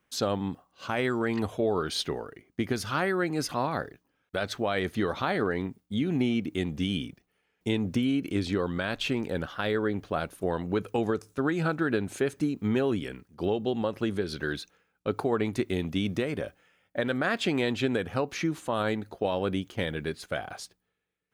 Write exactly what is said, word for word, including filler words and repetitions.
some hiring horror story, because hiring is hard. That's why if you're hiring, you need Indeed. Indeed is your matching and hiring platform with over three hundred fifty million global monthly visitors, according to Indeed data, and a matching engine that helps you find quality candidates fast.